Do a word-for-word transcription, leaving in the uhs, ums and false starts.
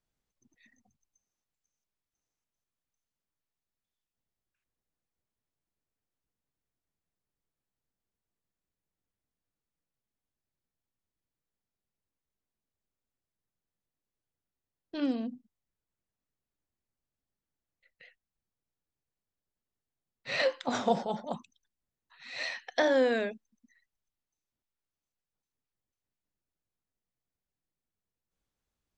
อืมโอ้โหเออ